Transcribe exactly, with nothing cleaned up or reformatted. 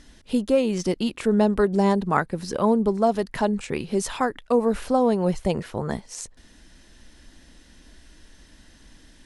He gazed at each remembered landmark of his own beloved country, his heart overflowing with thankfulness.